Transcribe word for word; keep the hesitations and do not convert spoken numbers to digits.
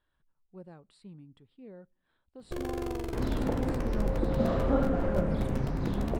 Without seeming to hear, the snarl